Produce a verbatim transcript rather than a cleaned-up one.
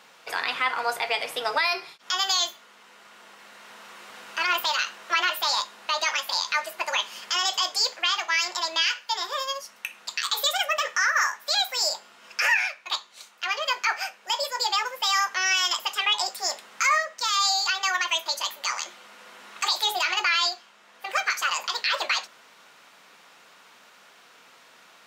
I have almost every other single one. And then there's, I don't want to say that. Why not say it? But I don't want to say it. I'll just put the word. And then it's a deep red wine in a matte finish. I seriously want them all. Seriously. Ah, okay. I wonder if, oh, Libby's will be available for sale on September eighteenth. Okay, I know where my first paycheck's going. Okay, seriously, I'm going to buy some ColourPop shadows. I think I can buy